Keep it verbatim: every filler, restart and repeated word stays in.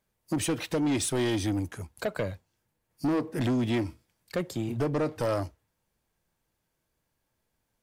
Но все-таки там есть своя изюминка. Какая? Ну, вот люди. Какие? Доброта.